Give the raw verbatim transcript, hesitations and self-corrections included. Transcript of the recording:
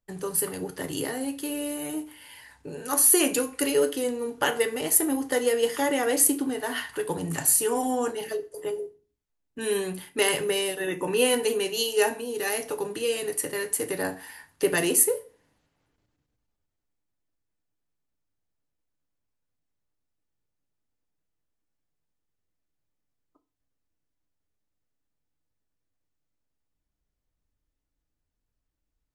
Entonces me gustaría de que, no sé, yo creo que en un par de meses me gustaría viajar a ver si tú me das recomendaciones, algo mm, me, me recomiendes y me digas, mira, esto conviene, etcétera, etcétera. ¿Te parece?